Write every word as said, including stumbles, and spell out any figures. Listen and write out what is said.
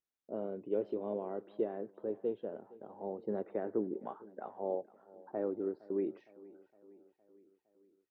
嗯，比较喜欢玩 P S、PlayStation，然后现在 P S 五嘛，然后还有就是 Switch。